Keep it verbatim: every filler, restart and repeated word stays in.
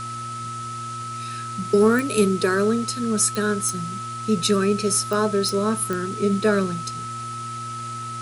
Born in Darlington, Wisconsin, he joined his father's law firm in Darlington.